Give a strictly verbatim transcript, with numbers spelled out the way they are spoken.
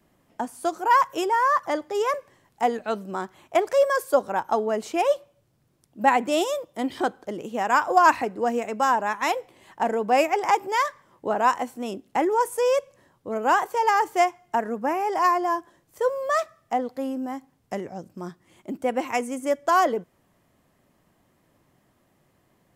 الصغرى إلى القيم العظمى. القيمة الصغرى أول شيء، بعدين نحط اللي هي راء واحد وهي عبارة عن الربيع الأدنى، وراء اثنين الوسيط، وراء ثلاثة الربيع الأعلى، ثم القيمة العظمى. انتبه عزيزي الطالب،